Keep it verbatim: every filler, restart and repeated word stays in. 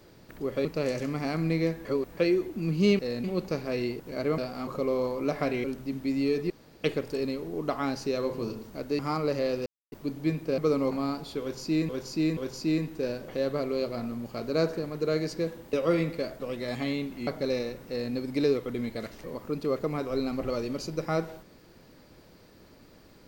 waxay u tahay arrimaha amniga waxay muhiim u tahay arrimaha kale la xiriira dambiyeedyo ay karto inay u dhacaan siyaabo fudud haday ahaan lahayd gudbinta badan oo ma socodsiin socodsiin socodsiinta waxyaabaha loo yaqaan mukhadaraadka ama daraagiska dacooyinka laga ahayn iyo kale nabadgelyada wuxuu dhimi kara runtii waa ka mahad celinaa mar labaad iyo mar saddexaad